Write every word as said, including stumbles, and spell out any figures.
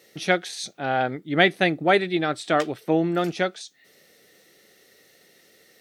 nunchucks. Um, you might think, why did you not start with foam nunchucks?